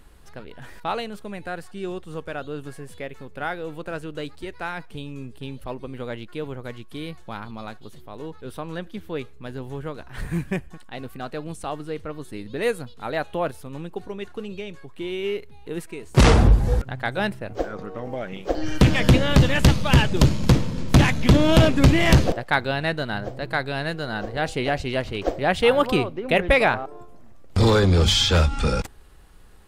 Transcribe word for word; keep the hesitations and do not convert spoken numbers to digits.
Caveira. Fala aí nos comentários que outros operadores vocês querem que eu traga. Eu vou trazer o da Ike, tá? Quem, quem falou pra me jogar de Ike, eu vou jogar de Ike com a arma lá que você falou. Eu só não lembro quem foi, mas eu vou jogar. Aí no final tem alguns salvos aí pra vocês, beleza? Aleatórios, eu não me comprometo com ninguém, porque eu esqueço. Tá cagando, fera? É, vou dar um barrinho. Tá cagando, né, safado? Cagando, né? Tá cagando, né, danada? Tá cagando, né, danada? Já achei, já achei, já achei. Já achei um aqui. Quero pegar. Oi, meu chapa.